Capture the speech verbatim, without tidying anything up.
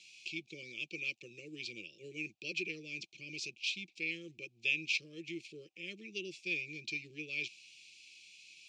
keep going up and up for no reason at all. Or when budget airlines promise a cheap fare but then charge you for every little thing until you realize